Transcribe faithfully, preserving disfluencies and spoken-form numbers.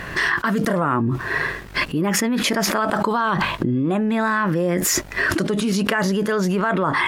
A vytrvám. Jinak se mi včera stala taková nemilá věc. To totiž říká ředitel z divadla.